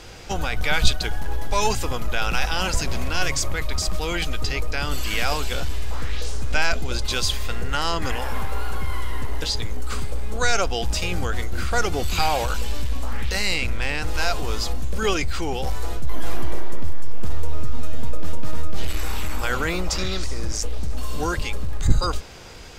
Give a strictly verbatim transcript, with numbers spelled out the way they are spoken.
Oh my gosh, it took both of them down. I honestly did not expect Explosion to take down Dialga. That was just phenomenal. Just incredible teamwork, incredible power. Dang, man, that was really cool. My Rain team is working perfect.